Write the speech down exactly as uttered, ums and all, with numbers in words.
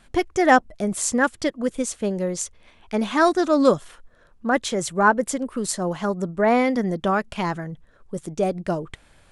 picked it up and snuffed it with his fingers, and held it aloof, much as Robinson Crusoe held the brand in the dark cavern with the dead goat.